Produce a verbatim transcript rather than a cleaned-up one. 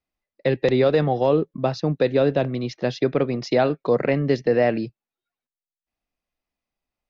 El període mogol va ser un període d'administració provincial corrent des de Delhi.